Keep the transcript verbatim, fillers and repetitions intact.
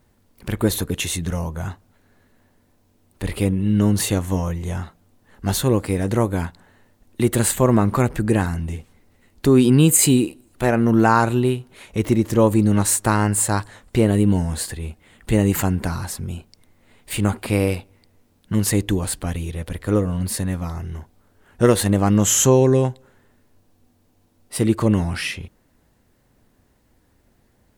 È per questo che ci si droga, perché non si ha voglia, ma solo che la droga li trasforma ancora più grandi. Tu inizi per annullarli e ti ritrovi in una stanza piena di mostri, piena di fantasmi, fino a che non sei tu a sparire, perché loro non se ne vanno. Loro se ne vanno solo se li conosci.